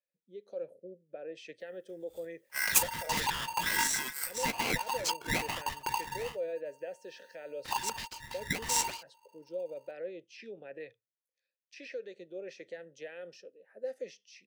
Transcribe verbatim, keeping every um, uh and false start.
یه کار خوب برای شکمتون بکنید. اما بعد از اینکه بفهمید چطور باید از دستش خلاص شید، باید بدونید از کجا و برای چی اومده. چی شده که دور شکم جمع شده؟ هدفش چیه؟